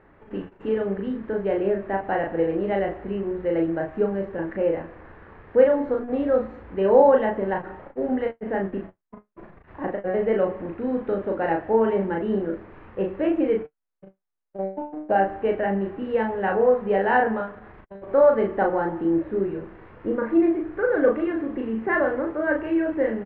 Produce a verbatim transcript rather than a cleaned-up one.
Se hicieron gritos de alerta para prevenir a las tribus de la invasión extranjera. Fueron sonidos de olas en las cumbres antipáticas a través de los pututos o caracoles marinos, especie de que transmitían la voz de alarma por todo el Tahuantinsuyo. Imagínense todo lo que ellos utilizaban, ¿no? Todos aquellos eh,